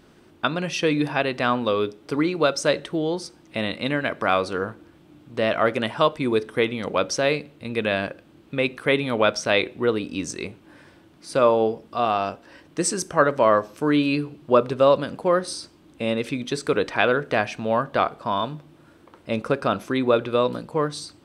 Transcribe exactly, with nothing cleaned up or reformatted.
I'm going to show you how to download three website tools and an internet browser that are going to help you with creating your website and going to make creating your website really easy. So uh, this is part of our free web development course, and if you just go to tyler dash moore dot com and click on free web development course,